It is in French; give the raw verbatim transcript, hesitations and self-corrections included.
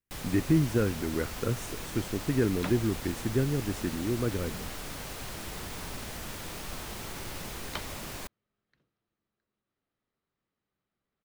Des paysages de huertas se sont également développés ces dernières décennies au Maghreb.